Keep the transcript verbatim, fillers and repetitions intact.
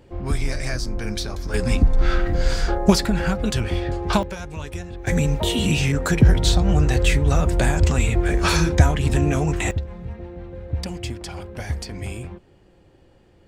Well, he hasn't been himself lately. What's gonna happen to me? How bad will I get? I mean, gee, you could hurt someone that you love badly without even knowing it. Don't you talk back to me.